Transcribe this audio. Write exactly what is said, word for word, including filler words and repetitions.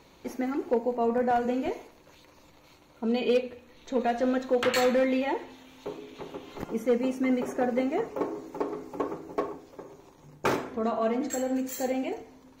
इसमें हम cocoa powder डाल देंगे। हमने एक छोटा चम्मच कोको पाउडर लिया है, इसे भी इसमें मिक्स कर देंगे। थोड़ा ऑरेंज कलर मिक्स करेंगे।